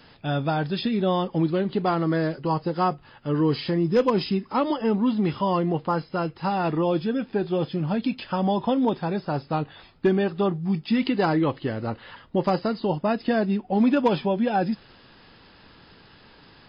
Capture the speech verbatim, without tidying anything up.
ورزش ایران. امیدواریم که برنامه دو هفته قبل رو شنیده باشید. اما امروز میخوایم مفصل‌تر راجع به فدراسیون هایی که کماکان معترض هستن به مقدار بودجه که دریافت کردن مفصل صحبت کردیم. امید باشوابی عزیز